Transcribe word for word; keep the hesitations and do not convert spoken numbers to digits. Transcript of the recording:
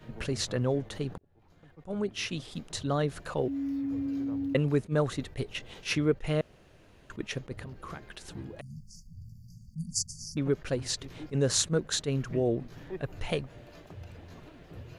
and placed an old table, upon which she heaped live coal. Then with melted pitch she repaired which had become cracked through eggs. She replaced in the smoke-stained wall a peg